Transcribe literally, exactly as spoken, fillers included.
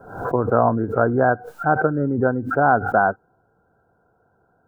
کرد آمریکایی‌ات حتی نمی‌دانی چه است.